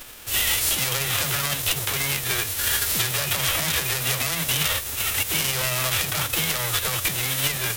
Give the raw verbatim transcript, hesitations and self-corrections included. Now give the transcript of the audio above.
qu'il y aurait simplement une petite poignée de, de dates en France, c'est-à-dire moins de dix, et on en fait partie, on savoir que des milliers de,